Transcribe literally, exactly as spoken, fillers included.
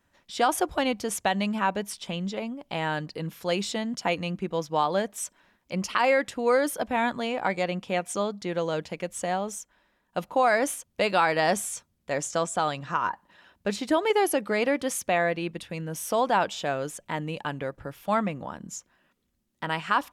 She also pointed to spending habits changing and inflation tightening people's wallets. Entire tours, apparently, are getting canceled due to low ticket sales. Of course, big artists, they're still selling hot. But she told me there's a greater disparity between the sold-out shows and the underperforming ones. And I have